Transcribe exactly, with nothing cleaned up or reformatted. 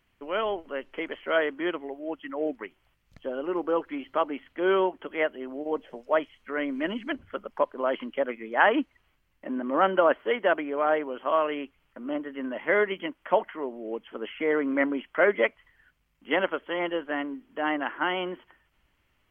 well, the Keep Australia Beautiful Awards in Albury. So the Little Belfries Public School took out the awards for waste stream management for the population category A, and the Murrundi C W A was highly commended in the Heritage and Cultural Awards for the Sharing Memories project. Jennifer Sanders and Dana Haynes